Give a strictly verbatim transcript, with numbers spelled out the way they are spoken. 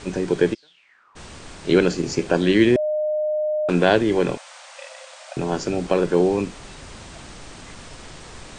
hipotética. Y bueno, si, si estás libre, andar y bueno, nos hacemos un par de preguntas.